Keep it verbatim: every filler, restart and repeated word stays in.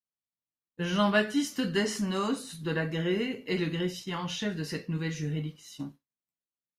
Jean-Baptiste Desnos de La Grée est le greffier en chef de cette nouvelle juridiction.